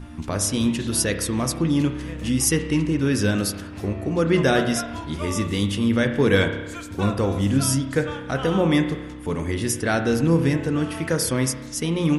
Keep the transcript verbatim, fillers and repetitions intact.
Um paciente do sexo masculino de setenta e dois anos com comorbidades e residente em Ivaiporã. Quanto ao vírus Zika, até o momento foram registradas noventa notificações sem nenhum